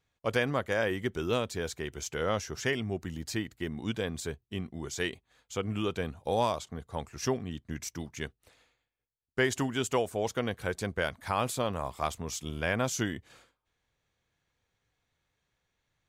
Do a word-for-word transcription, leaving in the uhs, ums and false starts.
Og Danmark er ikke bedre til at skabe større social mobilitet gennem uddannelse end U S A. Sådan lyder den overraskende konklusion i et nyt studie. Bag studiet står forskerne Christian Bernt Carlsson og Rasmus Landersø.